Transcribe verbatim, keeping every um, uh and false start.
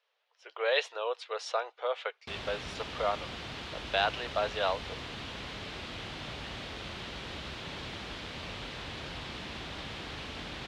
The grace notes were sung perfectly by the soprano, but badly by the alto.